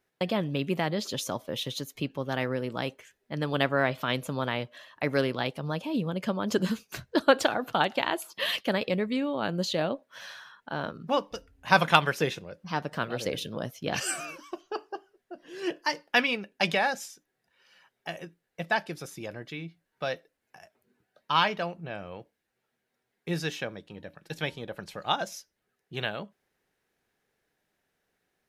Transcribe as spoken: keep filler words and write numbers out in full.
again, maybe that is just selfish. It's just people that I really like. And then whenever I find someone I, I really like, I'm like, hey, you want to come onto the onto our podcast? Can I interview on the show? Um, well, but have a conversation with. Have a conversation with, yes. I, I mean, I guess if that gives us the energy, but I don't know. Is this show making a difference? It's making a difference for us, you know?